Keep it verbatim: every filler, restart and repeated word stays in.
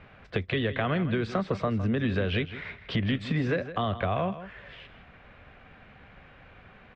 C'est qu'il y a quand même deux cent soixante-dix mille usagers qui l'utilisaient encore.